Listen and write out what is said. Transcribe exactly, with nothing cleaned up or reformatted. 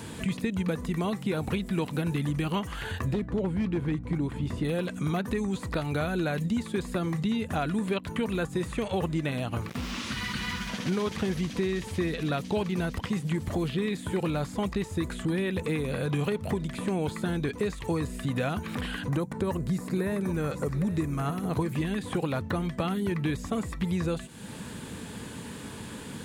Tu sais, du bâtiment qui abrite l'organe délibérant dépourvu de véhicules officiels. Mateusz Kanga l'a dit ce samedi à l'ouverture de la session ordinaire. Notre invitée, c'est la coordinatrice du projet sur la santé sexuelle et de reproduction au sein de S O S SIDA. Docteur Ghislaine Boudema revient sur la campagne de sensibilisation.